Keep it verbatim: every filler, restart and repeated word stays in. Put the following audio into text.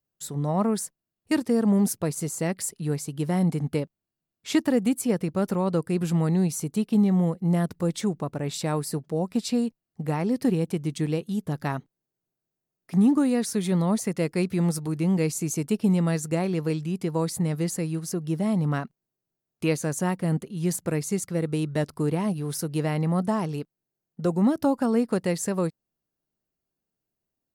mūsų norus ir tai ir mums pasiseks juos įgyvendinti. Ši tradicija taip pat rodo, kaip žmonių įsitikinimų net pačių paprasčiausių pokyčiai gali turėti didžiulę įtaką. Knygoje sužinosite, kaip jums būdingas įsitikinimas gali valdyti vos ne visą jūsų gyvenimą. Tiesą sakant, jis prasiskverbia į bet kurią jūsų gyvenimo dalį. Dauguma to, ką laikote savo